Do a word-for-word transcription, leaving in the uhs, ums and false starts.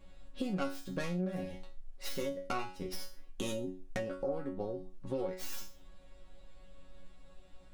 "He must have been mad," said Artis in an audible voice.